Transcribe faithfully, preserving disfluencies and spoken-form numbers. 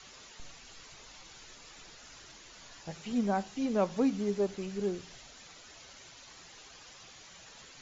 Афина, Афина, выйди из этой игры!